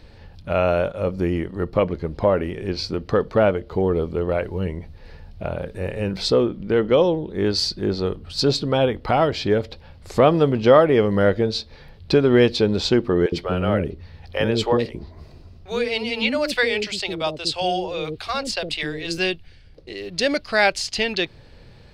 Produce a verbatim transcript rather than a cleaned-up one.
uh, of the Republican Party. It's the pr private court of the right wing. Uh, and so their goal is, is a systematic power shift from the majority of Americans to the rich and the super rich minority. And it's working. Well, and, and you know what's very interesting about this whole uh, concept here is that uh, Democrats tend to